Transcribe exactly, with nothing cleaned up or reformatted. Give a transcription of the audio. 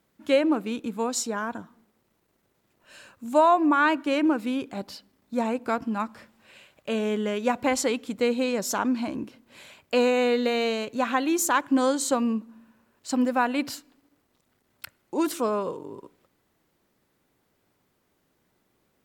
gemmer vi i vores hjerter? Hvor meget gemmer vi, at jeg er ikke godt nok? Eller jeg passer ikke i det her sammenhæng? Eller jeg har lige sagt noget, som, som det var lidt ud for